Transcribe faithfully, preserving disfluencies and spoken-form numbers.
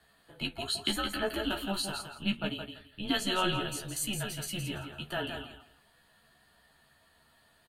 Tipus és el cràter La Fossa, Lipari, Illes Eòlies, Messina, Sicília, Itàlia.